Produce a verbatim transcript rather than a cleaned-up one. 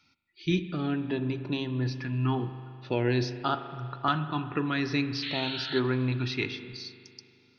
He earned the nickname Mister No for his un- uncompromising stance during negotiations.